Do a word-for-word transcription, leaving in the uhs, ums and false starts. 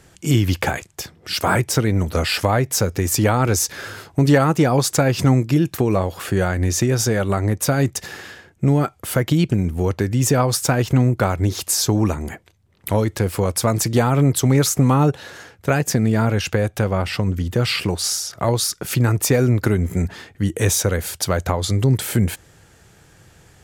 Ewigkeit. Schweizerin oder Schweizer des Jahres. Und ja, die Auszeichnung gilt wohl auch für eine sehr, sehr lange Zeit. Nur vergeben wurde diese Auszeichnung gar nicht so lange. Heute, vor zwanzig Jahren, zum ersten Mal, dreizehn Jahre später war schon wieder Schluss. Aus finanziellen Gründen, wie S R F zweitausendfünf.